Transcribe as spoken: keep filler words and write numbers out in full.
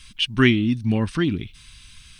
breathe more freely.